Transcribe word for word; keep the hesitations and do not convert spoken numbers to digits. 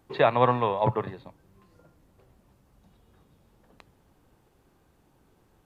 అన్నవరంలో outdoor చేసాం.